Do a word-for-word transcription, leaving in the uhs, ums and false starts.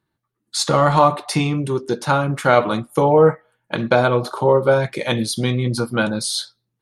Starhawk teamed with the time-traveling Thor and battled Korvac and his Minions of Menace.